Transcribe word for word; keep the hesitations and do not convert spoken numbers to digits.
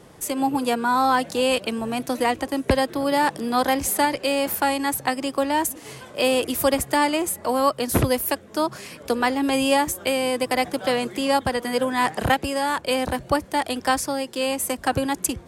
Hacemos un llamado a que en momentos de alta temperatura no realizar eh, faenas agrícolas eh, y forestales o en su defecto tomar las medidas eh, de carácter preventiva para tener una rápida eh, respuesta en caso de que se escape una chispa.